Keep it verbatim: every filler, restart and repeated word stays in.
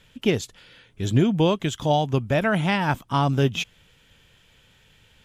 His new book is called The Better Half on the